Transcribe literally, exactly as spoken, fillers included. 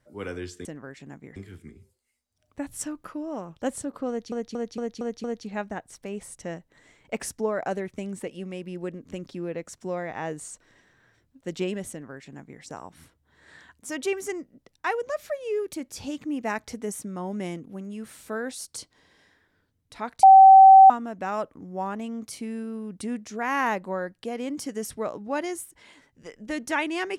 what others think version of your think of me. That's so cool. That's so cool that you that you that you that you that you, that you have that space to explore other things that you maybe wouldn't think you would explore as the Jameson version of yourself. So Jameson, I would love for you to take me back to this moment when you first talked to mom about wanting to do drag or get into this world. What is the, the dynamic